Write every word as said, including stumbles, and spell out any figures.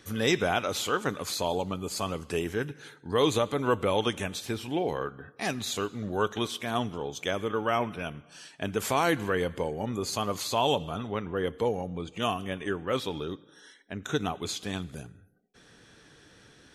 Nabat, a servant of Solomon the son of David, rose up and rebelled against his lord, and certain worthless scoundrels gathered around him and defied Rehoboam the son of Solomon when Rehoboam was young and irresolute and could not withstand them.